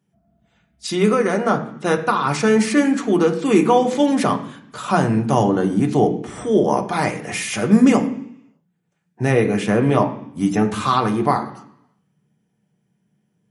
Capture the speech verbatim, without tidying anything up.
几个人呢，在大山深处的最高峰上看到了一座破败的神庙，那个神庙已经塌了一半了。